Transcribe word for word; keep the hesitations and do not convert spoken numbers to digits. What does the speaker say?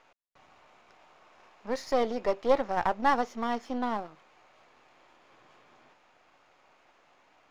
Высшая лига первая, одна восьмая финала.